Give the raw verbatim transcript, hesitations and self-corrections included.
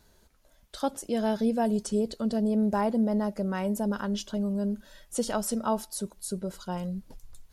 Trotz ihrer Rivalität unternehmen beide Männer gemeinsame Anstrengungen, sich aus dem Aufzug zu befreien.